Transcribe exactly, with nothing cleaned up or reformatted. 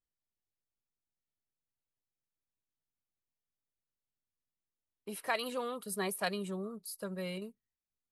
E ficarem juntos, né? Estarem juntos também.